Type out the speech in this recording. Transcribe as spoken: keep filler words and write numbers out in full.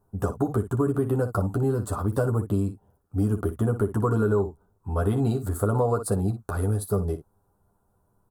డబ్బు పెట్టుబడి పెట్టిన కంపెనీల జాబితాను బట్టి మీరు పెట్టిన పెట్టుబడులలో మరిన్ని విఫలమవచ్చని భయమేస్తోంది.